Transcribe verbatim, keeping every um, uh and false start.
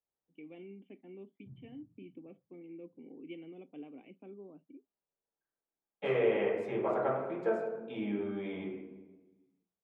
que van sacando fichas y tú vas poniendo como llenando la palabra. ¿Es algo así? Eh, sí, vas sacando fichas y, y